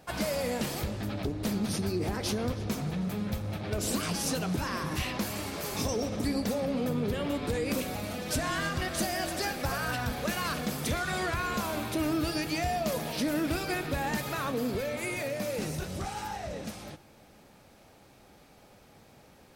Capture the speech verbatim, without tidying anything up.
Yeah, use the action, the slice of the pie. Hope you won't remember, baby. Time to testify. When I turn around to look at you, you're looking back my way.